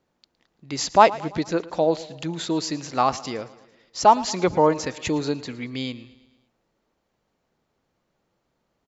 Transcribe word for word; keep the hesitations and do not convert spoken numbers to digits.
Despite repeated calls to do so since last year, some Singaporeans have chosen to remain.